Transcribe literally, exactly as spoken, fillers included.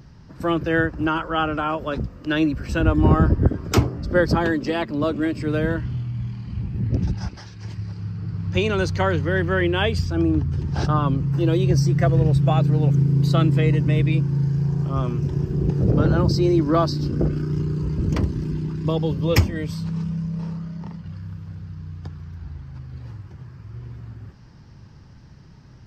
Front there, not rotted out like ninety percent of them are. Spare tire and jack and lug wrench are there. Paint on this car is very, very nice. I mean, um, you know, you can see a couple little spots where a little sun faded maybe. Um, but I don't see any rust, bubbles, blisters.